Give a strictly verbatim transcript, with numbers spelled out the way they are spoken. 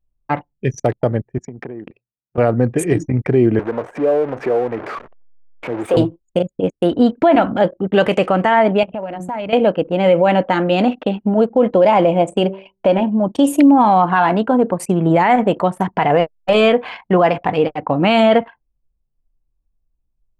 Exactamente, es increíble. Realmente Sí, es increíble, es demasiado, demasiado bonito. Me gusta mucho. sí, sí, sí, sí. Y bueno, eh, lo que te contaba del viaje a Buenos Aires, lo que tiene de bueno también es que es muy cultural, es decir, tenés muchísimos abanicos de posibilidades de cosas para ver, lugares para ir a comer.